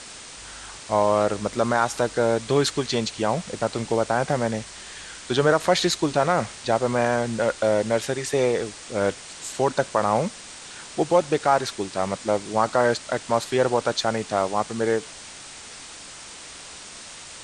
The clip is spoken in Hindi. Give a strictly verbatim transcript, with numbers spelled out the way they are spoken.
और मतलब मैं आज तक दो स्कूल चेंज किया हूँ, इतना तुमको बताया था मैंने। तो जो मेरा फर्स्ट स्कूल था ना, जहाँ पे मैं नर्सरी से फोर्थ तक पढ़ा हूँ, वो बहुत बेकार स्कूल था। मतलब वहाँ का एटमॉस्फेयर बहुत अच्छा नहीं था। वहाँ पे मेरे